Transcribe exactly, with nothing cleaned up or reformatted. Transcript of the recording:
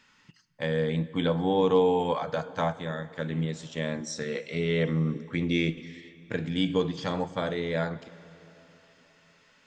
eh, in cui lavoro adattati anche alle mie esigenze e mh, quindi prediligo, diciamo, fare anche